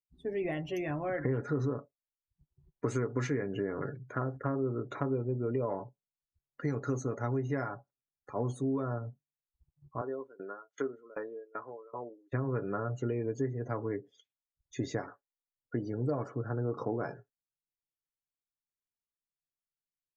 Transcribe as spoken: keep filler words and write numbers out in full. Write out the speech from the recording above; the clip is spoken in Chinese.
就是原汁原味的，很有特色。不是不是原汁原味，它它的它的那个料很有特色，它会下桃酥啊、花椒粉呐、啊，蒸出来，然后然后五香粉呐、啊、之类的这些，它会去下，会营造出它那个口感。